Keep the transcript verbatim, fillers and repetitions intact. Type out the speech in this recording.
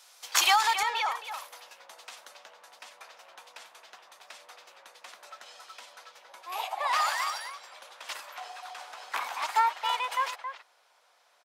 治療の準備を。戦っている時